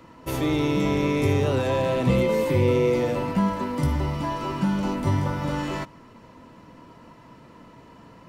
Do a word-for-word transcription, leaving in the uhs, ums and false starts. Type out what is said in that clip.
Feel any fear.